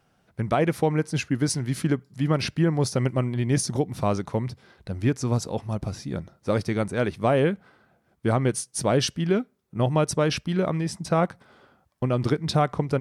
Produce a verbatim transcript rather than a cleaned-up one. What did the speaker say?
Wenn beide vor dem letzten Spiel wissen, wie viele, wie man spielen muss, damit man in die nächste Gruppenphase kommt, dann wird sowas auch mal passieren. Sage ich dir ganz ehrlich, weil wir haben jetzt zwei Spiele, nochmal zwei Spiele am nächsten Tag und am dritten Tag kommt dann